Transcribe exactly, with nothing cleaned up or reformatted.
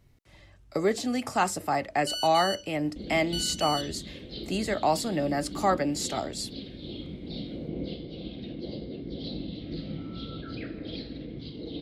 Originally classified as R and N stars, these are also known as carbon stars.